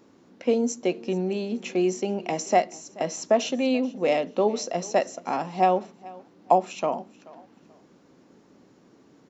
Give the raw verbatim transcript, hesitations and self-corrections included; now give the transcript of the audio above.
painstakingly tracing assets, especially where those assets are held offshore.